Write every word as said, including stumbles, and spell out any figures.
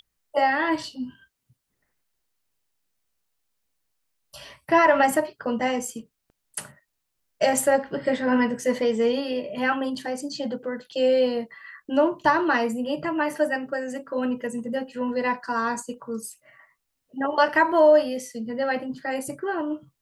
Você acha? Cara, mas sabe o que acontece? Esse questionamento que você fez aí realmente faz sentido, porque não tá mais, ninguém tá mais fazendo coisas icônicas, entendeu? Que vão virar clássicos. Não acabou isso, entendeu? Aí tem que ficar reciclando.